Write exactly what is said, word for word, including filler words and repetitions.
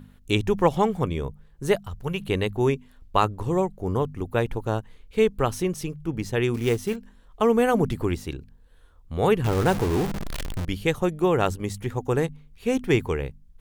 এইটো প্ৰশংসনীয় যে আপুনি কেনেকৈ পাকঘৰৰ কোণত লুকাই থকা সেই প্ৰাচীন ছিংকটো বিচাৰি উলিয়াইছিল আৰু মেৰামতি কৰিছিল। মই ধাৰণা কৰোঁ বিশেষজ্ঞ ৰাজমিস্ত্ৰীসকলে সেইটোৱেই কৰে।